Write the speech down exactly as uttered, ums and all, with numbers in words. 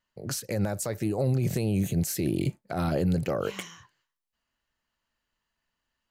and that's like the only thing you can see uh, in the dark.